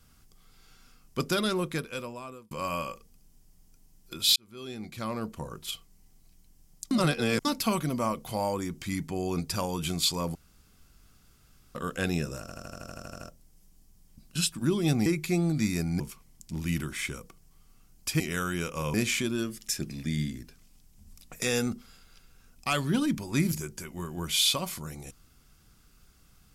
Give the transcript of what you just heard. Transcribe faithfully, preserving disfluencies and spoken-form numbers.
But then I look at, at a lot of uh, civilian counterparts. I'm not, I'm not talking about quality of people, intelligence level, or any of that. Just really in the taking the initiative of leadership, take the area of initiative to lead. And I really believe that, that we're, we're suffering